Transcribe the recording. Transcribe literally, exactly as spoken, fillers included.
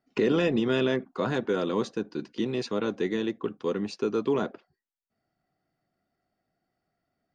Kelle nimele kahe peale ostetud kinnisvara tegelikult vormistada tuleb?